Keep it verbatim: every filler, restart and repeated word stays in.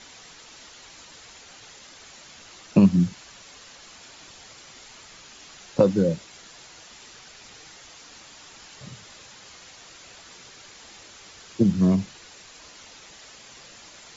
Hı hı. Tabii. Hı hı.